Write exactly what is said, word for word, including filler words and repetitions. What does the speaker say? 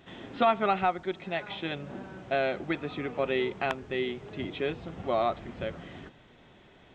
So I feel I have a good connection uh, with the student body and the teachers. Well, I like to think so.